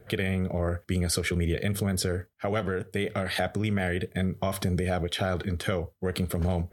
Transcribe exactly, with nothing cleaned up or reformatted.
marketing or being a social media influencer. However, they are happily married and often they have a child in tow working from home.